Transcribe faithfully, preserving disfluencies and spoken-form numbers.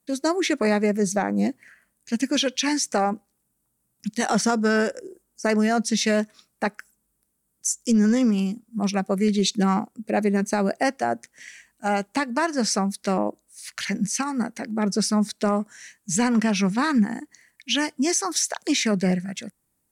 to znowu się pojawia wyzwanie, dlatego że często te osoby zajmujące się tak z innymi, można powiedzieć, no, prawie na cały etat, tak bardzo są w to wkręcone, tak bardzo są w to zaangażowane, że nie są w stanie się oderwać od